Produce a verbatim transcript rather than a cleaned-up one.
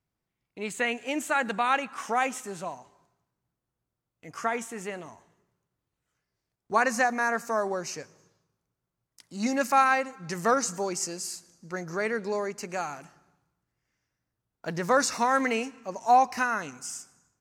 And he's saying inside the body, Christ is all. And Christ is in all. Why does that matter for our worship? Unified, diverse voices bring greater glory to God. A diverse harmony of all kinds